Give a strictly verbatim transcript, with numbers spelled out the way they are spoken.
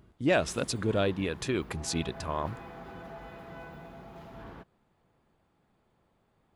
Yes, that's a good idea too, conceded Tom.